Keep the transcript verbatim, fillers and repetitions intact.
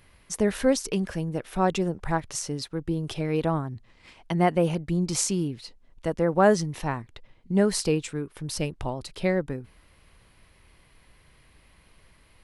It's their first inkling that fraudulent practices were being carried on, and that they had been deceived, that there was, in fact, no stage route from Saint Paul to Caribou.